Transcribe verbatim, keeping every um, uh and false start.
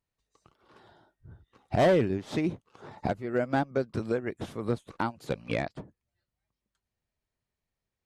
Hey, Lucy, have you remembered the lyrics for the anthem yet?